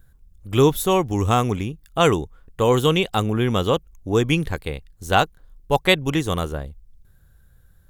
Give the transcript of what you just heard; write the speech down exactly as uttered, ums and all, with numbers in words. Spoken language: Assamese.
গ্লভছৰ বুঢ়া আঙুলি আৰু তৰ্জনী আঙুলিৰ মাজত ৱেবিং থাকে, যাক পকেট বুলি জনা যায়।